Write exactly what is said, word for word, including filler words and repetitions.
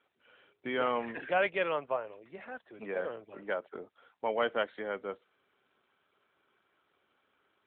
The um. You gotta get it on vinyl. You have to. It's yeah, on vinyl. You got to. My wife actually has us.